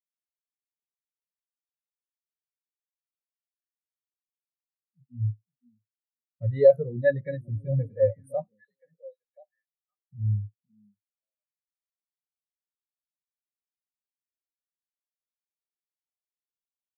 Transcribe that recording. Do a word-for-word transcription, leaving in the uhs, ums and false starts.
إمم. فدي آخر أغنية اللي كانت في الفيلم في الآخر صح؟ إمم.